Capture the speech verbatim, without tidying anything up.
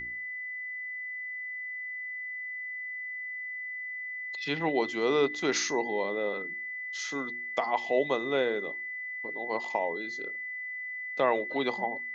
其实我觉得最适合的是打豪门类的，可能会好一些。但是我估计好。